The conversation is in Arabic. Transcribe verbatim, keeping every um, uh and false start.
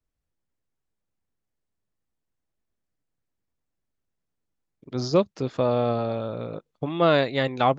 بالظبط. ف هم يعني العربية